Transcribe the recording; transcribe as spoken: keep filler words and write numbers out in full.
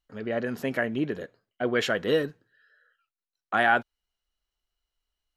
Maybe I didn't think I needed it. I wish I did. I had